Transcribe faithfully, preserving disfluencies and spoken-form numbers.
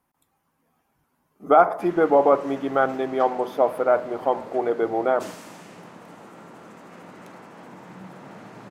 وقتی به بابات میگی من نمیام مسافرت، میخوام خونه بمونم،